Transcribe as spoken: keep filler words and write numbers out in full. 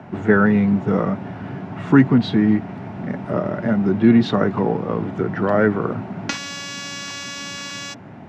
varying the frequency uh, and the duty cycle of the driver.